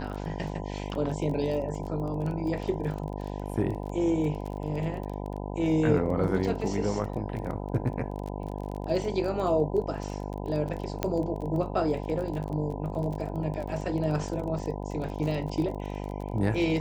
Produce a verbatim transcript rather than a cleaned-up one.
Bueno, sí, en realidad así fue más o menos mi viaje, pero... Sí. Eh, eh, eh, pero ahora sería un poquito veces, más complicado. A veces llegamos a ocupas. La verdad es que son como ocupas para viajeros y no es como, no es como una casa llena de basura como se, se imagina en Chile. Yeah. Eh,